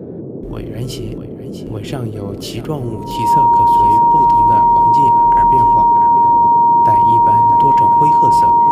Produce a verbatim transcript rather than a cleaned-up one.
伪圆形，伪上有其状物，其色可随不同的环境而变化，但一般多呈灰褐色。